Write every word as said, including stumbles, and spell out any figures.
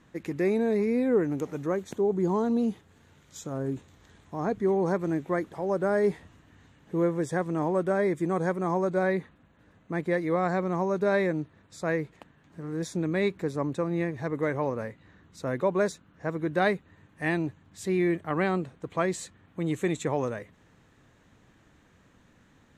at Kadina here, and I've got the Drake store behind me. So I hope you're all having a great holiday. Whoever's having a holiday, if you're not having a holiday, make out you are having a holiday and say, listen to me, because I'm telling you, have a great holiday. So God bless, have a good day, and see you around the place when you finish your holiday.